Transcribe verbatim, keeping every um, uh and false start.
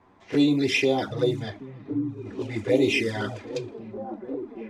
Extremely sharp, believe me. It could be very sharp.